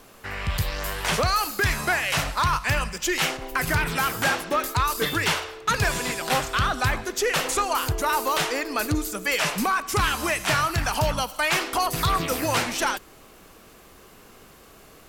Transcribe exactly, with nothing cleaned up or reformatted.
I'm Big Bang, I am the chief. I got a lot of raps, but I'll be brief. I never need a horse, I like to chill. So I drive up in my new Seville. My tribe went down in the Hall of Fame, cause I'm the one who shot